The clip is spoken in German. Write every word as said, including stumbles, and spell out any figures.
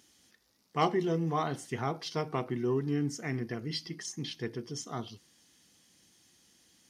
Babylon war als die Hauptstadt Babyloniens eine der wichtigsten Städte des Adels.